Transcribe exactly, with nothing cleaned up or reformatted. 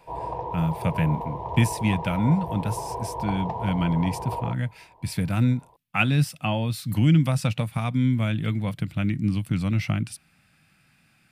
äh, verwenden. Bis wir dann, und das ist äh, meine nächste Frage, bis wir dann alles aus grünem Wasserstoff haben, weil irgendwo auf dem Planeten so viel Sonne scheint,